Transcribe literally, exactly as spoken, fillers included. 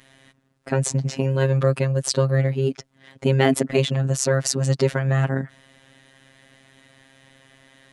Konstantin Levin broke in with still greater heat. The emancipation of the serfs was a different matter.